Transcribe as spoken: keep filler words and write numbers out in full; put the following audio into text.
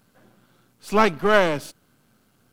It's like grass.